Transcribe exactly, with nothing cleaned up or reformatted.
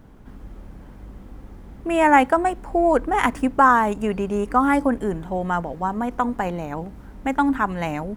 มีอะไรก็ไม่พูดไม่อธิบายอยู่ดีๆก็ให้คนอื่นโทรมาบอกว่าไม่ต้องไปแล้วไม่ต้องทำแล้ว